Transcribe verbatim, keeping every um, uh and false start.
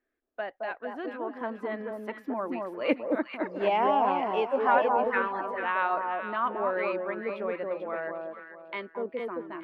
But that residual comes in six more weeks later. Yeah. It's how do we balance it out, not worry, bring the joy to the work, and focus on that.